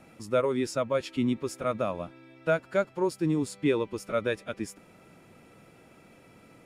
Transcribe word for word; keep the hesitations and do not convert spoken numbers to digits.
Здоровье собачки не пострадало, так как просто не успела пострадать от истощения.